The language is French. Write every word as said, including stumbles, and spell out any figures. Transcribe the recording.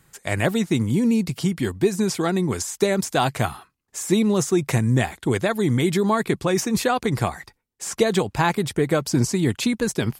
and everything you need to keep your business running with Stamps dot com. Seamlessly connect with every major marketplace and shopping cart. Schedule package pickups and see your cheapest and